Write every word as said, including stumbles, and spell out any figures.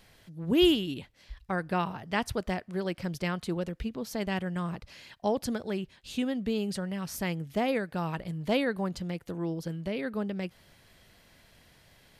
We are God. That's what that really comes down to, whether people say that or not. Ultimately, human beings are now saying they are God, and they are going to make the rules, and they are going to make...